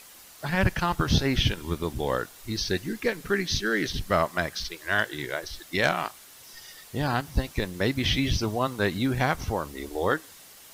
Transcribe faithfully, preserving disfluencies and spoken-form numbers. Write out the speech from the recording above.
I had a conversation with the Lord. He said, "You're getting pretty serious about Maxine, aren't you?" I said, "Yeah. Yeah, I'm thinking maybe she's the one that you have for me, Lord."